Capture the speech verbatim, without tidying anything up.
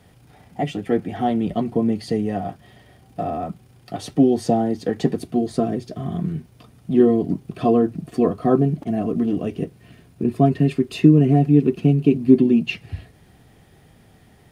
Actually, it's right behind me. Umpqua makes a uh, uh, a spool-sized, or Tippett spool-sized um, Euro-colored fluorocarbon, and I really like it. I've been flying ties for two and a half years, but can't get good leech.